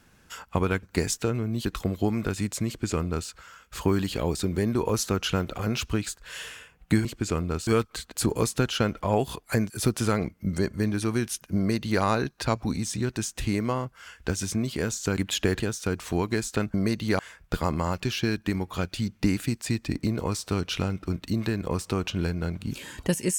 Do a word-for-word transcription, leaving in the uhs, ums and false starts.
Aber der gestern und nicht drumherum, da sieht es nicht besonders fröhlich aus. Und wenn du Ostdeutschland ansprichst, gehört nicht besonders. Gehört zu Ostdeutschland auch ein sozusagen, wenn du so willst, medial tabuisiertes Thema, das es nicht erst seit, gibt, steht erst seit vorgestern, medial dramatische Demokratiedefizite in Ostdeutschland und in den ostdeutschen Ländern gibt. Das ist